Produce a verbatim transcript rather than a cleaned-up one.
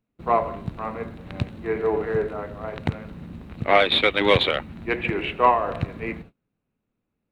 property from it and get it over here at Doc Wright. I certainly will, sir. Get you a star if you need